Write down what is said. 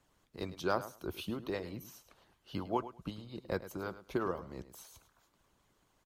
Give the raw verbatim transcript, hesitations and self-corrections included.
In just a few days he would be at the Pyramids.